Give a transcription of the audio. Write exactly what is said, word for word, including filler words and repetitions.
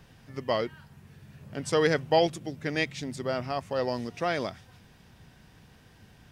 the boat, and so we have multiple connections about halfway along the trailer.